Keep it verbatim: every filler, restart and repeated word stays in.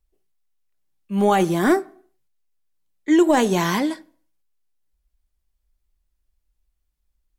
moyen, loyal,